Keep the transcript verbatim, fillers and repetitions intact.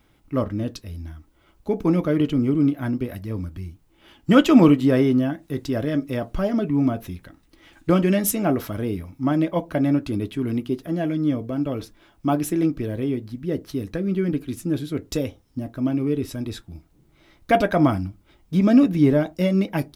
lornet ei nam. Kopo ne ok ayude to ng'euru ni an be ajawo mabei. Nyocho moro ji ahinya e T R M e apaya maduong' mar Thika. Donjo ne en siling aluf ariyo mane ok aneno tiende chulo nikech anyalo nyiewo bundles mag siling piero ariyo G B achiel tawinjo wende Christina Suso te nyaka mane were Sunday school. Kata kamano, gima ne odhiera en ni